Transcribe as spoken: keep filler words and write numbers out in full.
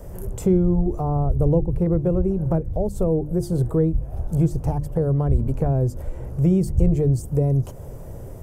to uh, the local capability, but also this is a great use of taxpayer money because these engines then